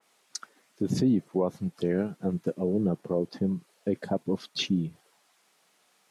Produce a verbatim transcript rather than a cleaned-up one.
The thief wasn't there and the owner brought him a cup of tea.